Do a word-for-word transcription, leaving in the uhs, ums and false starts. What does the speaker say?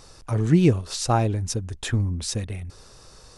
A real silence of the tomb set in.